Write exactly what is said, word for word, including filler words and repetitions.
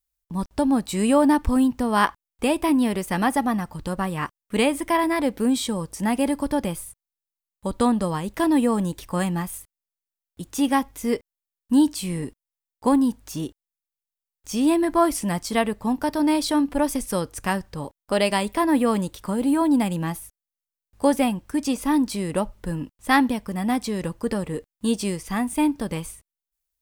最も重要なポイントは、データによる様々な言葉やフレーズからなる文章をつなげることです。ほとんどは以下のように聞こえます。いちがつにじゅうごにち ジーエム ボイスナチュラルコンカトネーションプロセスを使うと、これが以下のように聞こえるようになります。ごぜんくじさんじゅうろっぷんさんびゃくななじゅうろくドルにじゅうさんセントです。